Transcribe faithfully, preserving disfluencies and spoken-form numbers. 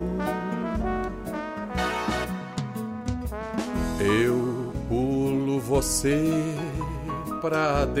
Eu pulo você pra